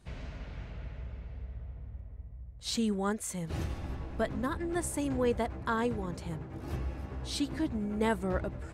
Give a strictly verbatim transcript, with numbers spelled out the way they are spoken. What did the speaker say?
She wants him, but not in the same way that I want him. She could never approve.